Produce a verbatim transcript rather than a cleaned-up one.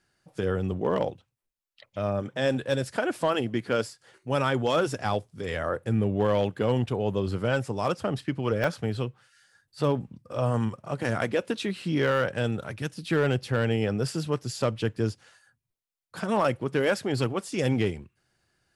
there in the world. Um, and, and it's kind of funny because when I was out there in the world going to all those events, a lot of times people would ask me, so, so, um, okay, I get that you're here and I get that you're an attorney and this is what the subject is. Kind of like what they're asking me is like, what's the end game?